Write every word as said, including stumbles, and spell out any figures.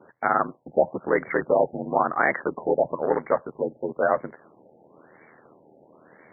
um, Justice League three thousand one. I actually caught up on all of Justice League two thousand.